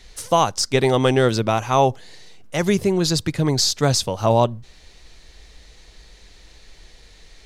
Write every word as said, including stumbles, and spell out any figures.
thoughts getting on my nerves about how everything was just becoming stressful, how I'd